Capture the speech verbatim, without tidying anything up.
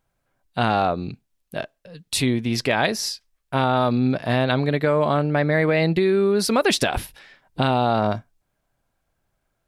um, uh, to these guys. Um, and I'm going to go on my merry way and do some other stuff. Uh,